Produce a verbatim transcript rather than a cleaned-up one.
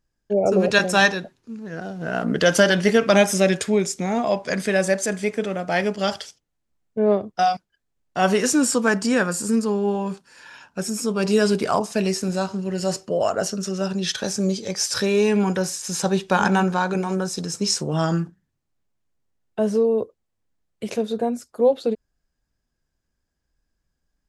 Ja, So mit der aber Zeit, ja, ja, mit der Zeit entwickelt man halt so seine Tools, ne? Ob entweder selbst entwickelt oder beigebracht. ja. Ähm, aber wie ist denn es so bei dir? Was ist denn so, was sind so bei dir so die auffälligsten Sachen, wo du sagst, boah, das sind so Sachen, die stressen mich extrem und das, das habe ich bei anderen wahrgenommen, dass sie das nicht so haben. Also, ich glaube, so ganz grob, so